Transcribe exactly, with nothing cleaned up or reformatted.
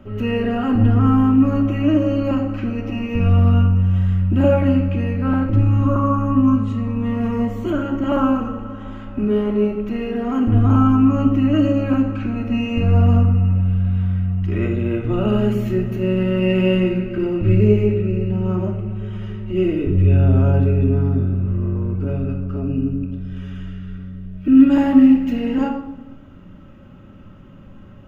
तेरा नाम दिल रख दिया, धड़केगा तो मुझ में सदा। मैंने तेरा नाम दिल रख दिया, तेरे वास्ते कभी भी ना ये प्यार ना होगा कम। मैंने तेरा